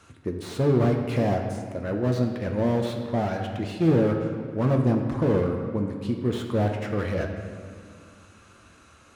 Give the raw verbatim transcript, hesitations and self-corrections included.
It's so like cats that I wasn't at all surprised to hear one of them purr when the keeper scratched her head.